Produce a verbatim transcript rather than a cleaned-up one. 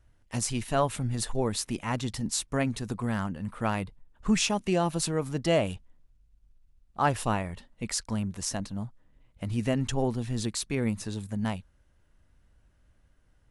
As he fell from his horse, the adjutant sprang to the ground and cried, "Who shot the officer of the day?" "I fired," exclaimed the sentinel, and he then told of his experiences of the night.